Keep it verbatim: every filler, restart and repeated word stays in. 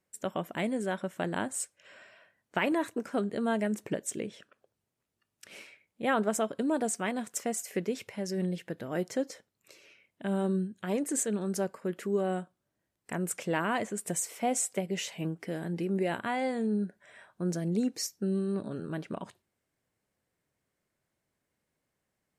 doch auf eine Sache Verlass. Weihnachten kommt immer ganz plötzlich. Ja, und was auch immer das Weihnachtsfest für dich persönlich bedeutet, ähm, eins ist in unserer Kultur ganz klar, es ist das Fest der Geschenke, an dem wir allen unseren Liebsten und manchmal auch